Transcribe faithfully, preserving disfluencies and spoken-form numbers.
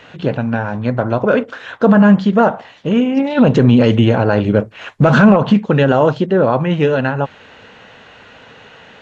ขี้เกียจนานๆเงี้ยแบบเราก็แบบเอ้ยก็มานั่งคิดว่าเอ๊ะมันจะมีไอเดียอะไรหรือแบบบางครั้งเราคิดคนเดียวเราก็คิดได้แบบว่าไม่เยอะนะเรา